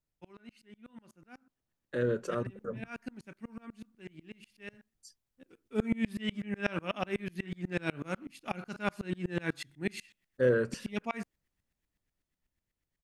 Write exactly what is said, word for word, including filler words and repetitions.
oradan işle ilgili olmasa da evet, yani merakım mesela programcılıkla ilgili işte ön yüzle ilgili neler var, arayüzle ilgili neler var, işte arka tarafla ilgili neler çıkmış. Evet. İşte yapay